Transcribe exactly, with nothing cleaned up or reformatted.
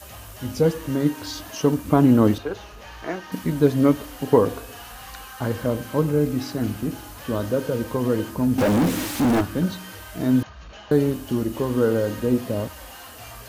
It just makes some funny noises and it does not work. I have already sent it to a data recovery company in Athens and they to recover data